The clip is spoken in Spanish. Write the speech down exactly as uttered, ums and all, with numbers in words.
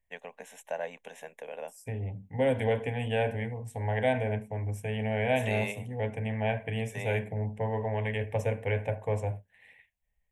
Yo creo que es estar ahí presente, ¿verdad? Sí, bueno, tú igual tienes ya tus hijos que son más grandes, en el fondo, seis y nueve años, así que Sí, igual tenés más experiencia, sabes sí, como un poco cómo le quieres pasar por estas cosas.